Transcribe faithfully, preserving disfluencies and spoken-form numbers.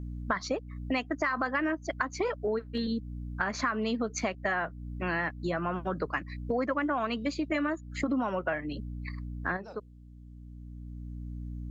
পাশে মানে একটা চা বাগান আছে, ওই সামনেই হচ্ছে একটা ইয়া মোমোর দোকান। তো ওই দোকানটা অনেক বেশি ফেমাস শুধু মোমোর কারণেই।